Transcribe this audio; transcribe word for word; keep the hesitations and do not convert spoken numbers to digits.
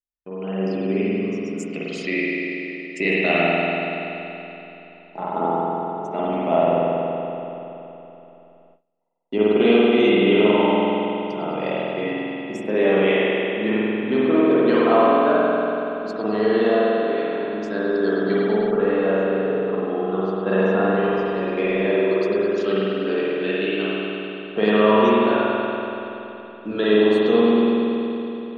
Una de subir, entonces sí, sí está, ajá, está muy padre. Yo creo que yo, a ver, ¿qué, qué estaría bien? Yo, yo creo que yo ahorita, pues como yo ya eh, tengo mis años, yo, yo compré hace como unos tres años el que el coche de mis sueños de, de niño, pero ahorita me gustó.